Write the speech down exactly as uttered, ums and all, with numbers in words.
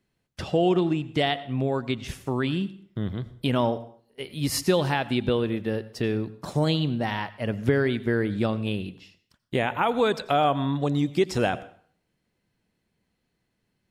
totally debt mortgage free, mm-hmm. you know, you still have the ability to to claim that at a very, very young age. Yeah, I would, um, when you get to that